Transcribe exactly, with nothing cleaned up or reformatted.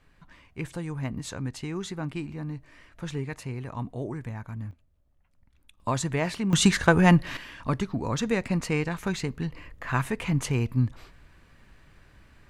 Efter Johannes og Matthæus evangelierne, for slet ikke at tale om orgelværkerne. Også verdslig musik skrev han, og det kunne også være kantater, for eksempel Kaffekantaten.